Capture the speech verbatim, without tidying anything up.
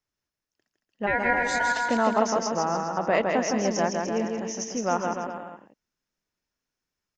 Lara wusste nicht genau, was es war, aber etwas in ihr sagte ihr, dass es die Wahrheit war.